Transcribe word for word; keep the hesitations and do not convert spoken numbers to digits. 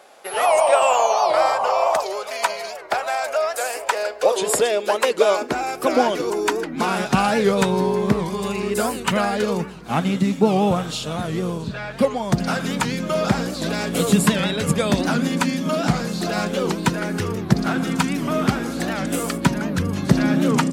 Let's go. What you saying, my nigga? Come on. My eye, oh, you don't cry, oh. I need to go and shy, oh. Come on. I need to go and shy, oh. What you saying? Let's go. I need to go and shy, oh. I need to go and shy, oh.